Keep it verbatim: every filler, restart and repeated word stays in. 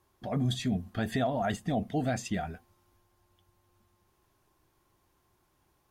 Promotion, préférant rester en provinciale.